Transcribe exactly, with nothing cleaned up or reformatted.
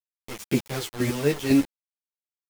It's because religion